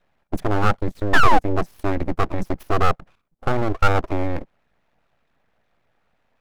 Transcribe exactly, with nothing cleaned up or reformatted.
It's going to walk you through everything necessary to get that basic set up. Point of uh, the